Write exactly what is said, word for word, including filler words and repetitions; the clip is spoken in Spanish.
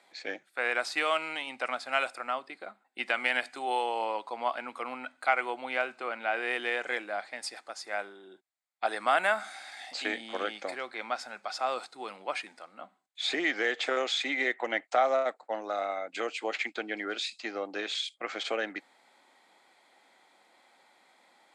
Sí. Federación Internacional Astronáutica, y también estuvo como en, con un cargo muy alto en la D L R, la Agencia Espacial Alemana. Sí, y correcto. Creo que más en el pasado estuvo en Washington, ¿no? Sí, de hecho sigue conectada con la George Washington University, donde es profesora invitada.